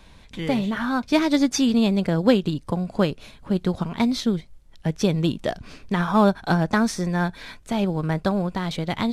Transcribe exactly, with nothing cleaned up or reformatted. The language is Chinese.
对，然后其实它就是纪念那个卫理公会会督黄安树而建立的。然后呃，当时呢，在我们东吴大学的安